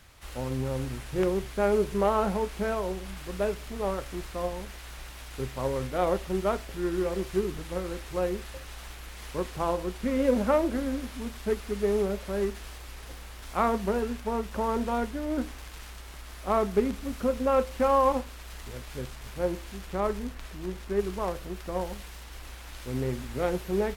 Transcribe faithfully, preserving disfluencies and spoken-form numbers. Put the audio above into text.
On yonder hill stands my hotel, the best in Arkansas. We followed our conductor unto the very place where poverty and hunger was pictured in their face. Our bread was corn dodger, our beef we could not chaw. Yet fifty cents to charge us in the state of Arkansas. We made the grand connection.